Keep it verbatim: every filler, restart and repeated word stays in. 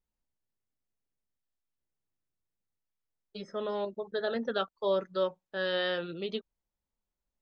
Sì, sono completamente d'accordo. Eh, mi ricordo